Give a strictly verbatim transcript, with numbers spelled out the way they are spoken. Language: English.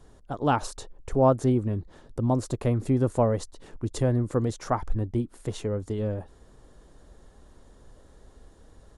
At last, towards evening, the monster came through the forest, returning from his trap in a deep fissure of the earth.